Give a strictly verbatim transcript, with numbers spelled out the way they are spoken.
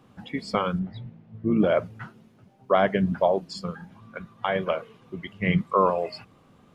Two sons, Uleb Ragnvaldsson and Eilif, who became earls.